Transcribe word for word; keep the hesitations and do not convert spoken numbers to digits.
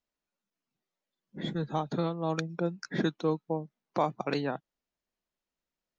施塔特劳林根是德国巴伐利亚州的一个市镇。